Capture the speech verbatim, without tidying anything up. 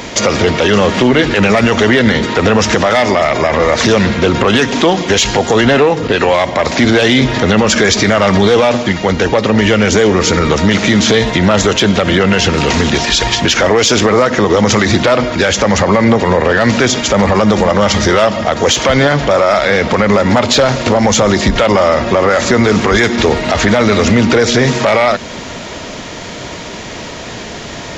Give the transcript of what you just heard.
Hasta el treinta y uno de octubre. En el año que viene tendremos que pagar la, la redacción del proyecto, que es poco dinero, pero a partir de ahí tendremos que destinar al Mudévar cincuenta y cuatro millones de euros en el dos mil quince y más de ochenta millones en el dos mil dieciséis. Vizcarrués es verdad que lo que vamos a licitar, ya estamos hablando con los regantes, estamos hablando con la nueva sociedad Aquaespaña para eh, ponerla en marcha. Vamos a licitar la, la redacción del proyecto a final de dos mil trece para